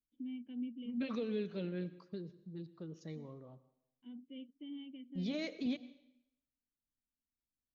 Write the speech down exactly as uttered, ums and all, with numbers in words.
में कमी प्लेस कर बिल्कुल रही है। बिल्कुल बिल्कुल बिल्कुल सही बोल रहे हो आप। अब देखते हैं कैसा ये रहेगा। ये